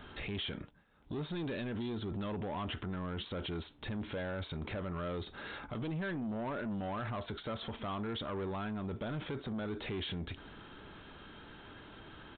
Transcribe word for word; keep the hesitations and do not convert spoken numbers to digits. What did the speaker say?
Listening to interviews with notable entrepreneurs such as Tim Ferriss and Kevin Rose, I've been hearing more and more how successful founders are relying on the benefits of meditation to